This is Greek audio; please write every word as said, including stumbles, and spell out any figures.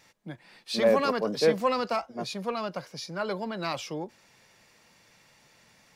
Ναι. Σύμφωνα, με, με, σύμφωνα, με τα, σύμφωνα με τα χθεσινά λεγόμενά σου,